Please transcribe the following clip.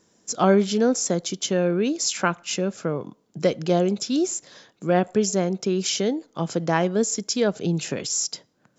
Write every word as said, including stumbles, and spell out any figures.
its original statutory structure from that guarantees representation of a diversity of interest.